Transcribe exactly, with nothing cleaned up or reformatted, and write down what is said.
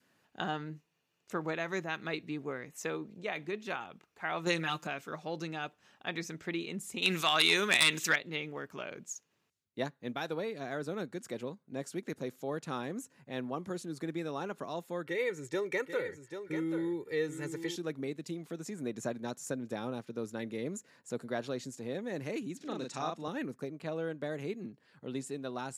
um, for whatever that might be worth. So yeah, good job, Karl Vejmelka, for holding up under some pretty insane volume and threatening workloads. Yeah, and by the way, uh, Arizona, good schedule. Next week they play four times, and one person who's going to be in the lineup for all four games is Dylan Guenther, is Dylan Guenther who is, has officially like made the team for the season. They decided not to send him down after those nine games, so congratulations to him. And hey, he's been on the top line with Clayton Keller and Barrett Hayton, or at least in the last